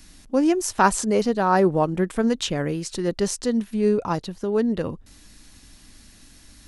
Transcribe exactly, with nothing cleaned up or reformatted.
William's fascinated eye wandered from the cherries to the distant view out of the window.